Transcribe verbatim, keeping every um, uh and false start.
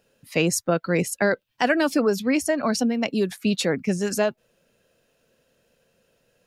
Facebook race, or I don't know if it was recent or something that you'd featured, because is that